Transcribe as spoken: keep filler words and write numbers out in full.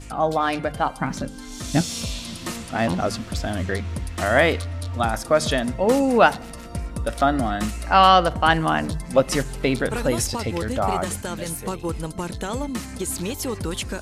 aligned with that process. Yeah, I a thousand percent agree. All right, last question. Oh, the fun one. Oh, the fun one. What's your favorite place to take your dog in the city?